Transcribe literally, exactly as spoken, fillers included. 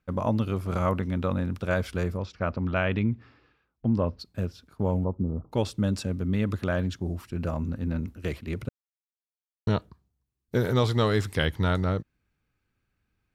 hebben andere verhoudingen dan in het bedrijfsleven als het gaat om leiding. Omdat het gewoon wat meer kost. Mensen hebben meer begeleidingsbehoeften dan in een regulier bedrijf. Ja, en, en als ik nou even kijk naar, naar